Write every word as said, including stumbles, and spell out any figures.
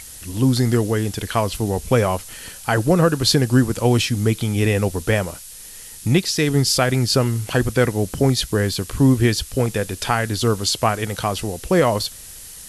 losing their way into the college football playoff. I one hundred percent agree with O S U making it in over Bama. Nick Saban citing some hypothetical point spreads to prove his point that the Tide deserve a spot in the college football playoffs.